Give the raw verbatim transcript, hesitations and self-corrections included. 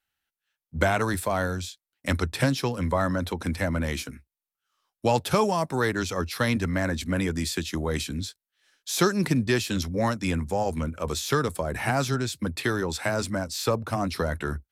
battery fires, and potential environmental contamination. While tow operators are trained to manage many of these situations, certain conditions warrant the involvement of a certified hazardous materials hazmat subcontractor